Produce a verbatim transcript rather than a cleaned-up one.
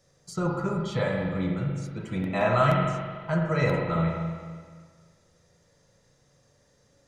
So code-sharing agreements between airlines and rail line.